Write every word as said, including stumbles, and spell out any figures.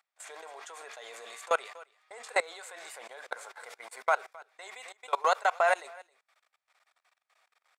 de muchos detalles de la historia, entre ellos el diseño del personaje principal. David logró atrapar al lector